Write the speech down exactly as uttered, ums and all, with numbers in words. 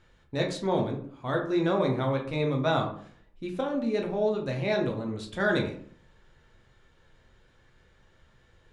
Next moment, hardly knowing how it came about, he found he had hold of the handle and was turning it.